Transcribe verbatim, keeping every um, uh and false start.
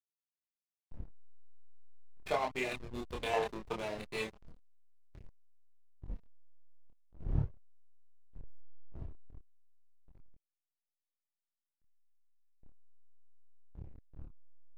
Ciao, bene, tutto bene, tutto bene, sì.